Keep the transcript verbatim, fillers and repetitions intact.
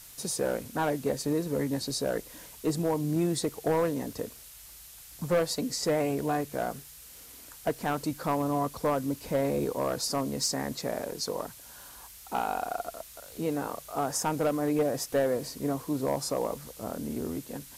necessary, not I guess, it is very necessary, is more music oriented. Versing, say, like a, a County Cullen or a Claude McKay or a Sonia Sanchez or, uh, you know, uh, Sandra Maria Esteves, you know, who's also of uh, New Yorican.